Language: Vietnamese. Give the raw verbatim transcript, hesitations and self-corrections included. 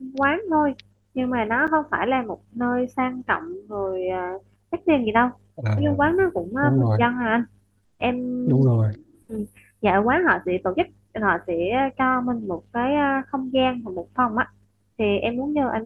quán thôi, nhưng mà nó không phải là một nơi sang trọng rồi à, đắt tiền gì đâu. À, Nhưng quán nó cũng à, đúng bình rồi, dân à anh. Em đúng rồi. ừ. Dạ, ở quán họ sẽ tổ chức, họ sẽ cho mình một cái à, không gian hoặc một phòng á, thì em muốn nhờ anh